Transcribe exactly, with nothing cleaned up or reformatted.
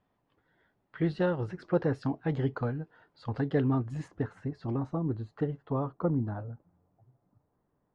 Plusieurs exploitations agricoles sont également dispersées sur l'ensemble du territoire communal.